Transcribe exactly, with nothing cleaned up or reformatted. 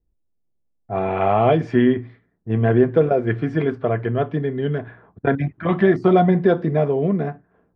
Ay, sí. Y me avientas las difíciles para que no atine ni una. O sea, ni- creo que solamente he atinado una.